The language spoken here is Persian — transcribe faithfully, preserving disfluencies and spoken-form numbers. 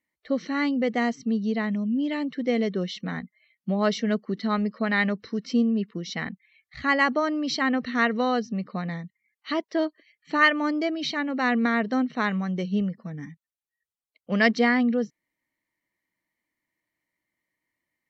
تفنگ به دست میگیرن و میرن تو دل دشمن. موهاشونو کوتاه میکنن و پوتین میپوشن. خلبان میشن و پرواز میکنن. حتی فرمانده میشن و بر مردان فرماندهی میکنن. اونا جنگ رو